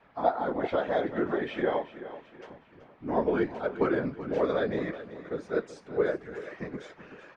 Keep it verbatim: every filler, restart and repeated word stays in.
I, I wish I had a good ratio. Normally I put in more than I need because that's the way I do things.